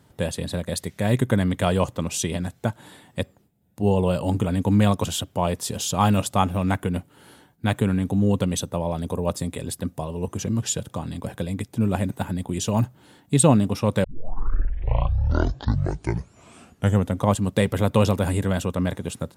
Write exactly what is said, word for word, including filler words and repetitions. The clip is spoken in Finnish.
siihen selkeästikään. Ei kykene, mikä on johtanut siihen, että, että puolue on kyllä niin kuin melkoisessa paitsiossa. Ainoastaan se on näkynyt, näkynyt niin kuin muutamissa tavallaan niin kuin ruotsinkielisten palvelukysymyksissä, jotka on niin kuin ehkä linkittynyt lähinnä tähän niin kuin isoon, isoon niin kuin sote. Näkymätön. Näkymätön kausi, mutta eipä sillä toisaalta ihan hirveän suurta merkitystä, että